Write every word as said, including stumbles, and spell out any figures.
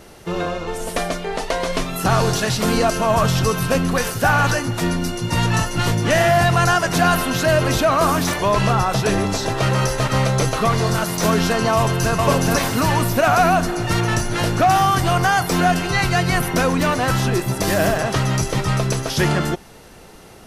Cały wrzesień mija pośród zwykłych zdarzeń. Nie ma nawet czasu, żeby siąść, pomarzyć. Gonią nas spojrzenia obce w obcych lustrach. Gonią nas pragnienia niespełnione wszystkie. Krzykiem